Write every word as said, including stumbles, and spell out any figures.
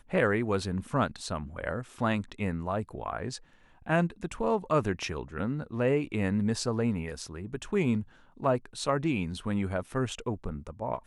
Harry was in front somewhere, flanked in likewise, and the twelve other children lay in miscellaneously between, like sardines when you have first opened the box.